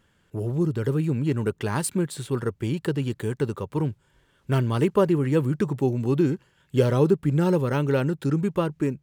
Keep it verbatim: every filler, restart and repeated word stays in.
ஒவ்வொரு தடவையும் என்னோட கிளாஸ்மேட்ஸ் சொல்ற பேய் கதைய கேட்டதுக்கு அப்புறம், நான் மலைப்பாதை வழியா வீட்டுக்கு போகும்போது யாராவது பின்னால வராங்களான்னு திரும்பி பார்ப்பேன்.